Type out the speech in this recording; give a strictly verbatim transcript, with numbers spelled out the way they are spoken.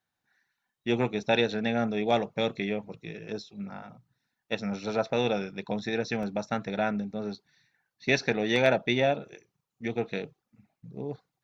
Yo creo que estarías renegando igual o peor que yo, porque es una, es una raspadura de, de consideración, es bastante grande. Entonces, si es que lo llegara a pillar, eh, yo creo que uf,